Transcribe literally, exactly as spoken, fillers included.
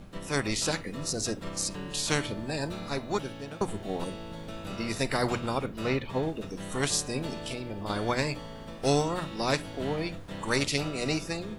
Thirty seconds, as it seemed certain then, I would have been overboard. And do you think I would not have laid hold of the first thing that came in my way? Oar, life buoy, grating, anything?